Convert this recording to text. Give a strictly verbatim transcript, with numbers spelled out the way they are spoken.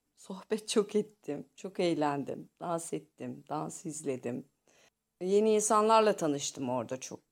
Sohbet çok ettim, çok eğlendim, dans ettim, dans izledim. Yeni insanlarla tanıştım orada çok.